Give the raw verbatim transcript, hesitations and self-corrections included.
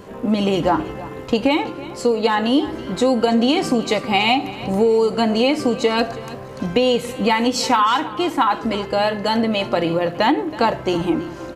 मिलेगा। ठीक है, सो यानी जो गंधीय सूचक हैं वो गंधीय सूचक बेस यानी क्षार के साथ मिलकर गंध में परिवर्तन करते हैं।